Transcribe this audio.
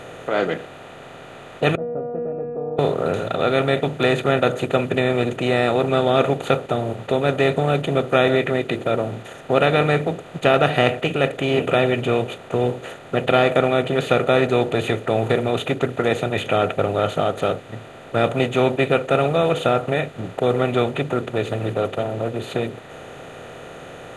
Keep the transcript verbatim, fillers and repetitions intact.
Private. सबसे पहले तो अगर मेरे को प्लेसमेंट अच्छी कंपनी में मिलती है और मैं वहाँ रुक सकता हूँ तो मैं देखूंगा कि मैं प्राइवेट में ही टिका रहूँ। और अगर मेरे को ज़्यादा हैक्टिक लगती है प्राइवेट जॉब्स तो मैं ट्राई करूंगा कि मैं सरकारी जॉब पे शिफ्ट हूँ, फिर मैं उसकी प्रिपरेशन स्टार्ट करूंगा साथ साथ में। मैं अपनी जॉब भी करता रहूंगा और साथ में गवर्नमेंट जॉब की प्रिपरेशन भी करता रहूंगा, जिससे